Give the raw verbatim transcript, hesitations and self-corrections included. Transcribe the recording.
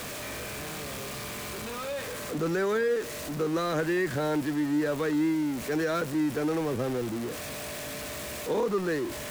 दुल्ले ओए दुल्ला हजे खान च बिजी आ भाई, कहते आ चीज़ तो इन्होंने मसा मिलती है। ओ दुल्ले